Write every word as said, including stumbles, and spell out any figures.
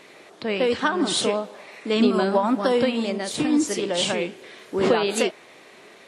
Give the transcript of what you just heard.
對他們說：你們往對面的村子裏去，會立即